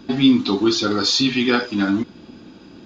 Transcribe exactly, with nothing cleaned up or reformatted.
Ha vinto questa classifica in almeno